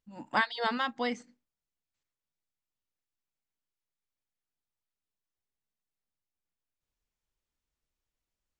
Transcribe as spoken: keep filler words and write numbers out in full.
A mi mamá, pues.